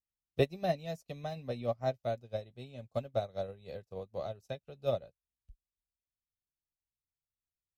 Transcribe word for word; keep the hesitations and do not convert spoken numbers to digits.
بدین معنی است که من و یا هر فرد غریبه‌ای امکان برقراری ارتباط با عروسک را دارد.